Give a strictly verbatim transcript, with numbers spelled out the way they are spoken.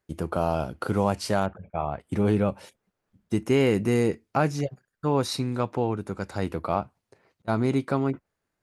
とか、クロアチアとか、いろいろ行ってて、で、アジアとシンガポールとかタイとか、アメリカも行っ